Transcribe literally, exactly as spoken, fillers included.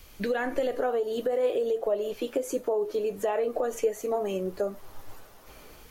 Durante le prove libere e le qualifiche si può utilizzare in qualsiasi momento.